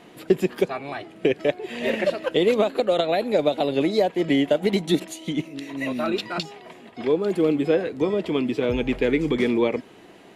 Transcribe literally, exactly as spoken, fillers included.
Sunlight. Ini bahkan orang lain nggak bakal ngeliat ini, tapi dicuci. Totalitas. Gue mah cuman bisa, gue mah cuman bisa ngedetailing bagian luar.